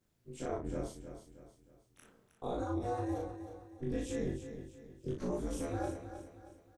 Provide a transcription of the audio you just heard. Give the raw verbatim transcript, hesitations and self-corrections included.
şey yapacağız. Adam yani bir de şey, bir profesyonel